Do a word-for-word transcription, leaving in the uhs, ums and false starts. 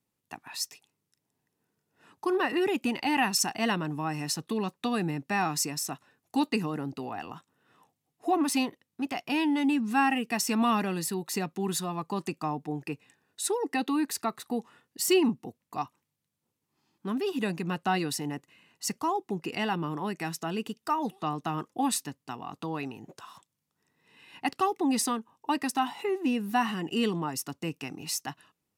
riittävästi. Kun mä yritin erässä elämänvaiheessa tulla toimeen pääasiassa kotihoidon tuella, huomasin, miten enneni värikäs ja mahdollisuuksia pursuava kotikaupunki sulkeutui yksi kaksi kuin simpukka. No vihdoinkin mä tajusin, että se kaupunkielämä on oikeastaan liki kauttaaltaan ostettavaa toimintaa. Että kaupungissa on oikeastaan hyvin vähän ilmaista tekemistä,